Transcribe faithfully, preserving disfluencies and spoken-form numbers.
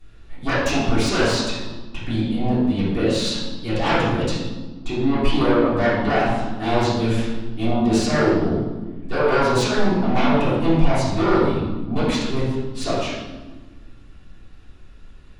Yet to persist, to be in the abyss, yet out of it, to reappear above death as if indissoluble, there was a certain amount of impossibility mixed with such